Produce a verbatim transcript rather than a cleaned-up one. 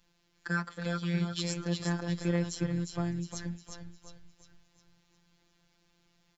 Как влияет частота оперативной памяти?